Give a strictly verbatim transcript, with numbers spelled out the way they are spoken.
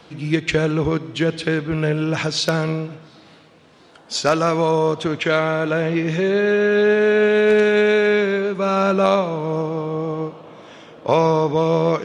یک الحجت ابن الحسن صلواتک علیه و علی آبائه